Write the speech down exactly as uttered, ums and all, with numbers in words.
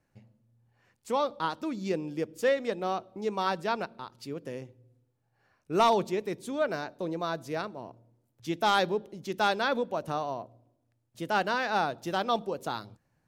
choang à tu yên liệp chế miền nó như mà giam là à chiếu tế lâu chế tế chúa nè tôi như mà giam ọ chỉ tai bút chỉ tai nái bút bỏ thở ọ chỉ tai nái à chỉ tai non bụa chàng